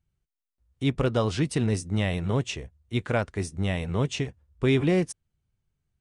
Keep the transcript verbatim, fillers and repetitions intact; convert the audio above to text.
И продолжительность дня и ночи, и краткость дня и ночи появляется